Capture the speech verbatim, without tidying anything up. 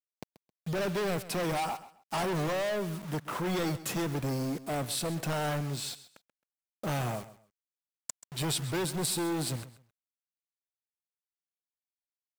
But I do have to tell you, I, I love the creativity of sometimes uh, just businesses and